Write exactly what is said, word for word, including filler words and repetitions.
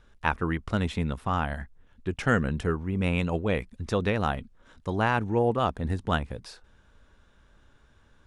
After replenishing the fire, determined to remain awake until daylight, the lad rolled up in his blankets.